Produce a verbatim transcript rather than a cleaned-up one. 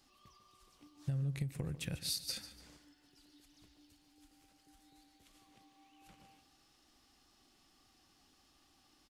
I'm looking for a chest.